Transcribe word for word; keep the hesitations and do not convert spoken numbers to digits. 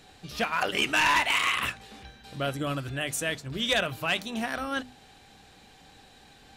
Charlie Murder! We're about to go on to the next section. We got a Viking hat on?